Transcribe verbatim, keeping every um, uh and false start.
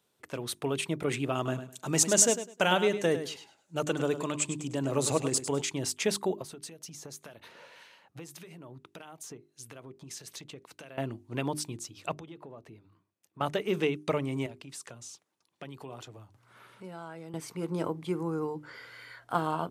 kterou společně prožíváme. A my jsme se právě teď na ten velikonoční týden rozhodli společně s Českou asociací sester vyzdvihnout práci zdravotních sestřiček v terénu, v nemocnicích a poděkovat jim. Máte i vy pro ně nějaký vzkaz? Paní Kolářová. Já je nesmírně obdivuju a